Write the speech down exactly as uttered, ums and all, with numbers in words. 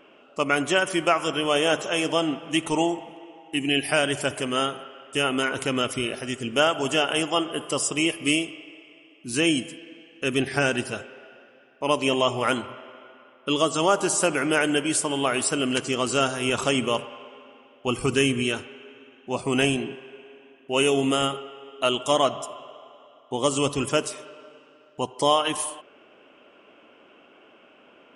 طبعا جاء في بعض الروايات أيضا ذكر ابن الحارثة كما جاء كما في حديث الباب، وجاء أيضا التصريح بزيد بن حارثة رضي الله عنه. الغزوات السبع مع النبي صلى الله عليه وسلم التي غزاها هي خيبر والحديبية وحنين ويوم القرد وغزوة الفتح والطائف